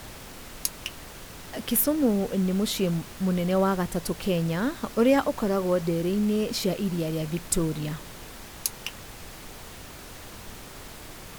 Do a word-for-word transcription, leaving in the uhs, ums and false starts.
Kisumu ni muciĩ munene wa gatatu Kenya uria ukoragwo ndere-inĩ cia iria rĩa Victoria.